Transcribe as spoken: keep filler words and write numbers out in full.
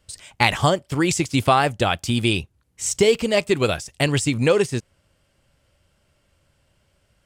at hunt three sixty-five dot t v. Stay connected with us and receive notices